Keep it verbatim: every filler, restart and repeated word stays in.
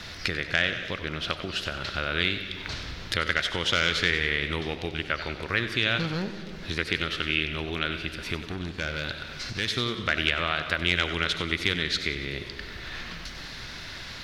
que decae porque no se ajusta a la ley. Entre otras cosas, eh, no hubo pública concurrencia, uh-huh. es decir, no, no hubo una licitación pública de, de esto. Variaba también algunas condiciones que